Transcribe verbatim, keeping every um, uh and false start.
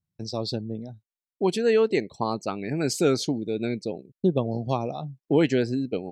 燃烧生命啊。我觉得有点夸张诶，他们社畜的那种日本文化啦，我也觉得是日本文